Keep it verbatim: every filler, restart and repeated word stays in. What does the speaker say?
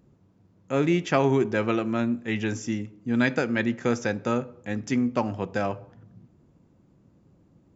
Early Childhood Development Agency United Medicare Centre and Jin Dong Hotel